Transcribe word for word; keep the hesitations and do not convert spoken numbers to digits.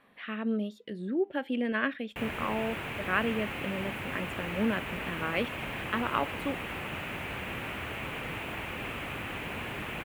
haben mich super viele Nachrichten auch gerade jetzt in den letzten ein, zwei Monaten erreicht, aber auch zu